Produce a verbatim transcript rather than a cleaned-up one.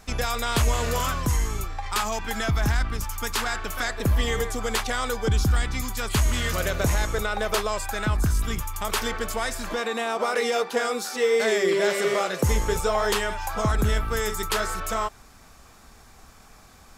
Dial nine one one. I hope it never happens, but you have to factor fear into an encounter with a stranger who just appears. Whatever happened, I never lost an ounce of sleep. I'm sleeping twice as better now. Why they all counting shit? Hey, that's about as deep as R E M. Pardon him for his aggressive tone.